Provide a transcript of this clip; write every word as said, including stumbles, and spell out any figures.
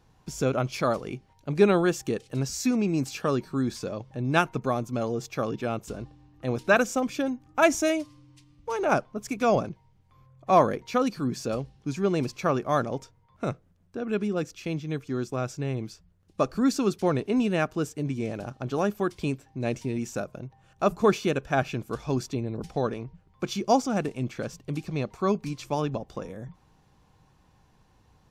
episode on Charlie. I'm gonna risk it and assume he means Charlie Caruso and not the bronze medalist Charlie Johnson. And with that assumption, I say, why not? Let's get going. Alright, Charlie Caruso, whose real name is Charlie Arnold. Huh, W W E likes changing their viewers' last names. But Caruso was born in Indianapolis, Indiana on July fourteenth, nineteen eighty-seven. Of course, she had a passion for hosting and reporting, but she also had an interest in becoming a pro beach volleyball player.